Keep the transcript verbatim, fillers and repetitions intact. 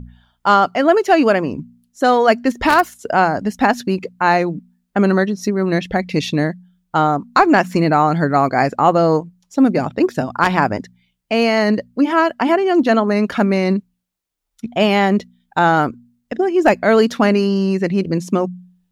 Uh, and let me tell you what I mean. So like this past uh, this past week, I am an emergency room nurse practitioner. Um, I've not seen it all and heard it all, guys, although some of y'all think so. I haven't. And we had I had a young gentleman come in, and um, I feel like he's like early twenties, and he'd been smoking